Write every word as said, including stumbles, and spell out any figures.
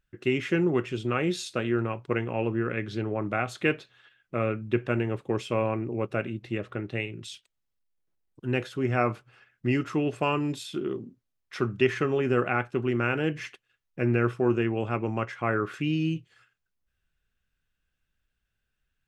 which is nice that you're not putting all of your eggs in one basket, uh, depending, of course, on what that E T F contains. Next, we have mutual funds. Traditionally, they're actively managed, and therefore they will have a much higher fee.